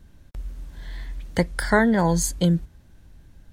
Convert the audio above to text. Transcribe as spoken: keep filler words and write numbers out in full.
The kernels in